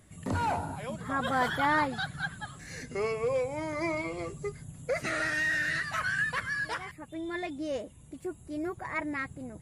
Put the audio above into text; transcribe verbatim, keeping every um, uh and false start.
हाँ बचाई shopping mall गए किछु किनुक और ना किनुक